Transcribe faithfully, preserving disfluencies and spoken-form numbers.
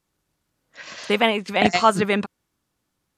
Do they have any, any positive impact?